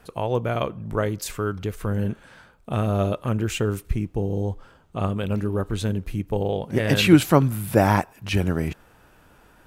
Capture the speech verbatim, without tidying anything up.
It's all about rights for different uh, underserved people um, and underrepresented people. Yeah, and, and she was from that generation.